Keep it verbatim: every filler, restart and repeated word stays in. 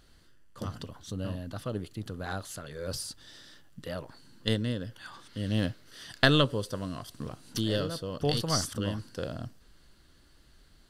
konto da. Så det, ja. Derfor er det viktig å være seriøs der da. Enig i det. Ja. Enig i det. Eller på Stavanger Aftenblad. De er Eller så ekstremt uh,